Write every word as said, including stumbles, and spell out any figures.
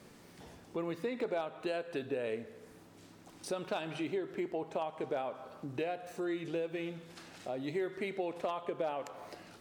When we think about debt today, sometimes you hear people talk about debt-free living. Uh, you hear people talk about